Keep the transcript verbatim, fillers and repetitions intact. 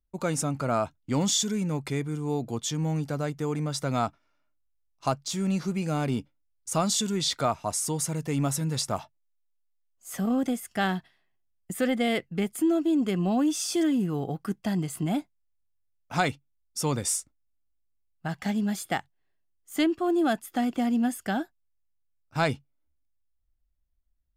東海さんからよんしゅるいのケーブルをご注文いただいておりましたが、発注に不備があり、さんしゅるいしか発送されていませんでした。そうですか。それで別の便でもういっしゅるいを送ったんですね。はい、そうです。わかりました。先方には伝えてありますか？はい。